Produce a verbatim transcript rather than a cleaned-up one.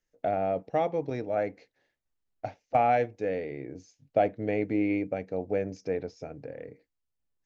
Uh, probably like uh, five days, like maybe like a Wednesday to Sunday.